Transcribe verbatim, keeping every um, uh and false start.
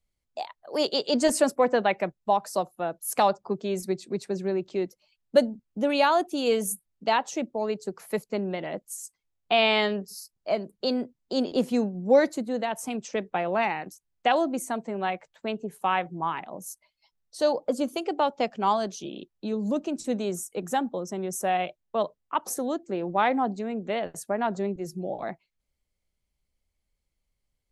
it, it just transported like a box of uh, Scout cookies, which which was really cute. But the reality is that trip only took fifteen minutes. And and in in if you were to do that same trip by land, that would be something like twenty-five miles. So as you think about technology, you look into these examples and you say, well, absolutely, why not doing this? Why not doing this more?